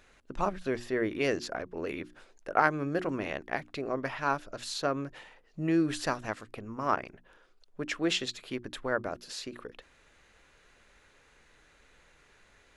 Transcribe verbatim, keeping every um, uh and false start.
The popular theory is, I believe, that I'm a middleman acting on behalf of some new South African mine, which wishes to keep its whereabouts a secret.